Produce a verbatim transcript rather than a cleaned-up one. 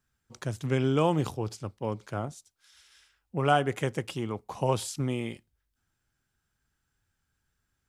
פודקאסט ולא מחוץ לפודקאסט, אולי בקטע כאילו קוסמי,